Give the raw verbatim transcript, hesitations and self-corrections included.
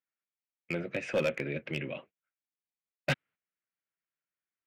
難しそうだけどやってみるわ。